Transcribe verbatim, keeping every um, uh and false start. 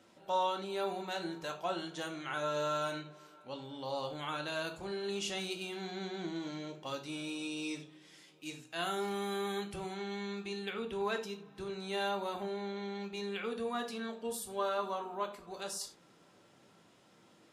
يوم التقى الجمعان والله على كل شيء قدير إذ أنتم بالعدوة الدنيا وهم بالعدوة القصوى والركب أسفل